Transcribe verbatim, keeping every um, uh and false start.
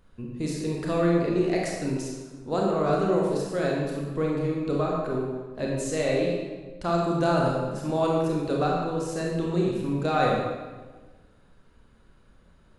He's incurring any expense. One or other of his friends would bring him tobacco and say, "Ta cuidado, this morning some tobacco was sent to me from Gaia."